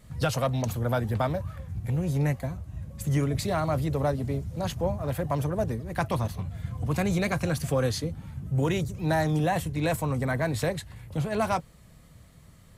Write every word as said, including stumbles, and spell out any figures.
Γεια σου, αγάπη μου, πάμε στο κρεβάτι και πάμε. Ενώ η γυναίκα στην κυριολεξία, άμα βγει το βράδυ και πει να σου πω, αδερφέ, πάμε στο κρεβάτι, εκατό θα έρθουν. Οπότε αν η γυναίκα θέλει να στη φορέσει, μπορεί να μιλάει στο τηλέφωνο και να κάνει σεξ και να σου πει, έλα, αγάπη.